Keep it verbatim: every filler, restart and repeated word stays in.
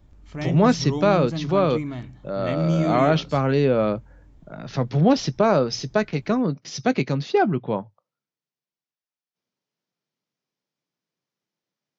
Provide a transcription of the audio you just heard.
Pour moi, c'est pas, tu vois, euh, alors là, je parlais, euh, enfin, pour moi, c'est pas, c'est pas quelqu'un, c'est pas quelqu'un de fiable, quoi.